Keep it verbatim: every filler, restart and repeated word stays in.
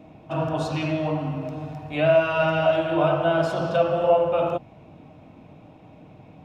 المسلمون يا أيها الناس اتقوا ربكم